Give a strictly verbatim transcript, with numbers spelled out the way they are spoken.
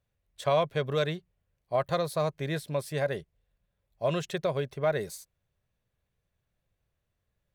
ଛଅ ଫେବୃଆରୀ ଅଠର ଶହ ତିରିଶ ମସିହାରେ ଅନୁଷ୍ଠିତ ହୋଇଥିବା ରେସ୍ ।